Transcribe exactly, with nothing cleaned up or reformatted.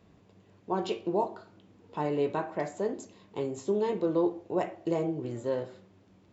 Wajek Walk Paya Lebar Crescent and Sungei Buloh Wetland Reserve